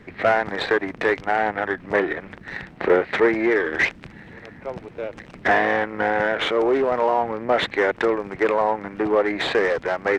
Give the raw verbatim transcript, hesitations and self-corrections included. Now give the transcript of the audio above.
He finally said he'd take nine hundred million for three years. With that. And uh, so we went along with Muskie. I told him to get along and do what he said. I made